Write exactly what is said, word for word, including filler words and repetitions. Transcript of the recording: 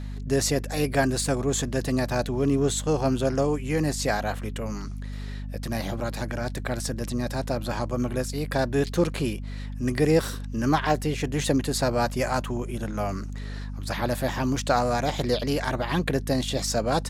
ደሴት ኣይጋን ዝሰግሩ ስደተኛታት እውን ይውስኹ ከም ዘለው ዩኤንኤችሲአር ኣፍሊጡ እቲ ናይ ሕብራት ሃገራት ትካል ስደተኛታት ኣብ ዝሃቦ መግለጺ ካብ ቱርኪ ንግሪኽ ንመዓልቲ ሽዱሽተ ሚእቲ ሰባት ይኣትዉ ኢሉ ኣሎ። ኣብ ዝሓለፈ ሓሙሽተ ኣዋርሕ ልዕሊ ኣርባዓን ክልተን ሽሕ ሰባት